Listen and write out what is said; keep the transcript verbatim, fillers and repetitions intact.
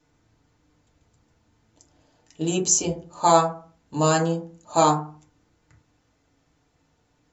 липси ха мани ха